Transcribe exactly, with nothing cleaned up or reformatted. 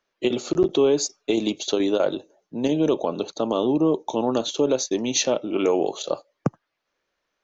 El fruto es elipsoidal, negro cuando está maduro, con una sola semilla globosa.